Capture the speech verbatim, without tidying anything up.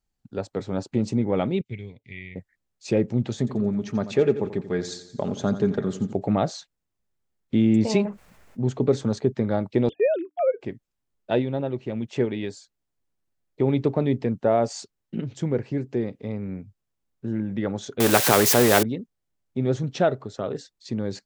las personas piensen igual a mí, pero eh, sí hay puntos en común mucho más chévere porque pues vamos a entendernos un poco más. Y sí, Sí. busco personas que tengan, que no sé, a ver, que hay una analogía muy chévere y es, qué bonito cuando intentas sumergirte en, el, digamos, eh, la cabeza de alguien y no es un charco, ¿sabes? Sino es